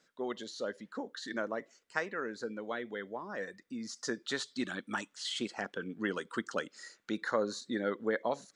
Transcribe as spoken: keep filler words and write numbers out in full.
gorgeous Sophie Cooks, you know, like caterers and the way we're wired is to just, you know, make shit happen really quickly because, you know, we're off,